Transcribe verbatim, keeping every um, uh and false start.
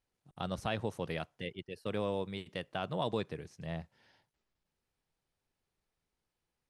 あの再放送でやっていて、それを見てたのは覚えてるですね。